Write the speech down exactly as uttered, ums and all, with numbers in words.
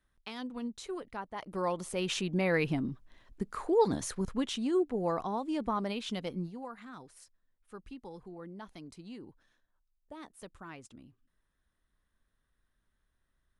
And when Tuat got that girl to say she'd marry him, the coolness with which you bore all the abomination of it in your house, for people who were nothing to you, that surprised me.